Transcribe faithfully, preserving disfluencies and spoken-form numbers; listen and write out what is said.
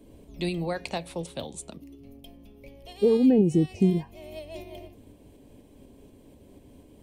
doing work that fulfills them. Eu menzephila